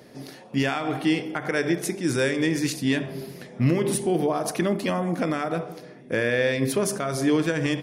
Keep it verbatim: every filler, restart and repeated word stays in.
de água que, acredite se quiser, ainda existia muitos povoados que não tinham água encanada é, em suas casas, e hoje a gente